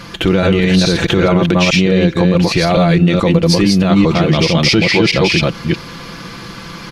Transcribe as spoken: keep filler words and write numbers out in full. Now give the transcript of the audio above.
która nie jest, która ma być niekomercjalna i niekomercyjna, chodzi o naszą przyszłość,